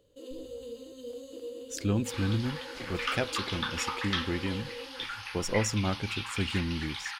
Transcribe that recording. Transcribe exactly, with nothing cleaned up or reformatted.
Sloan's liniment, with capsicum as a key ingredient, was also marketed for human use.